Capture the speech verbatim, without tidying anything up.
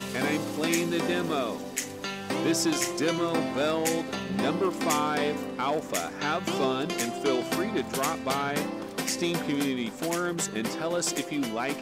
and I'm playing the demo. This is demo build number five alpha. Have fun and feel free to drop by Steam Community Forums and tell us if you like